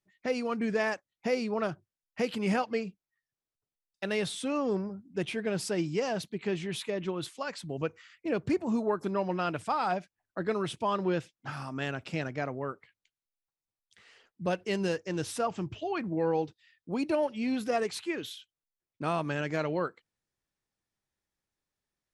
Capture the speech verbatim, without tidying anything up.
Hey, you want to do that? Hey, you want to, hey, can you help me? And they assume that you're going to say yes because your schedule is flexible. But, you know, people who work the normal nine to five are going to respond with, oh man, I can't, I got to work. But in the, in the self-employed world, we don't use that excuse. No, man, I got to work.